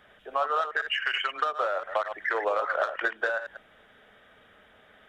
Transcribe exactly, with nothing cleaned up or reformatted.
İnaqurasiya çıxışında da faktiki olaraq əslində